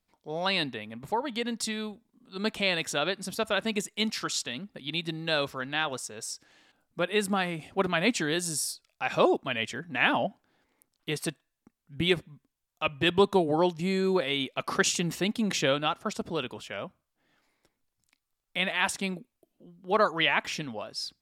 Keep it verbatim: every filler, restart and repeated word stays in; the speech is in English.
Landing. And before we get into the mechanics of it and some stuff that I think is interesting that you need to know for analysis, but is my what my nature is, is I hope my nature now is to be a, a biblical worldview, a, a Christian thinking show, not first a political show, and asking what our reaction was.